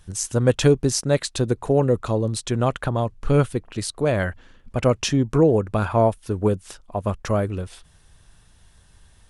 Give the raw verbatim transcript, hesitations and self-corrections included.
The metopes next to the corner columns do not come out perfectly square, but are too broad by half the width of a triglyph.